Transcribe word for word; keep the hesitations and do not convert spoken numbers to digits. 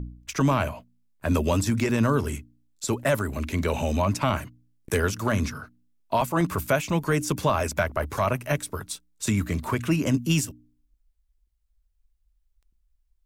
extra mile, and the ones who get in early so everyone can go home on time. There's Grainger, offering professional-grade supplies backed by product experts so you can quickly and easily